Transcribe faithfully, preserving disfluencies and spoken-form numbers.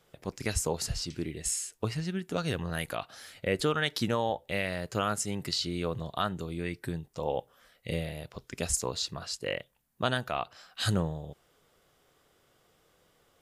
ポッドキャストお久しぶりです。お久しぶりってわけでもないか。えー、ちょうどね、昨日、えー、トランスインク シーイーオー の安藤結衣くんと、えー、ポッドキャストをしまして、まあなんか、あの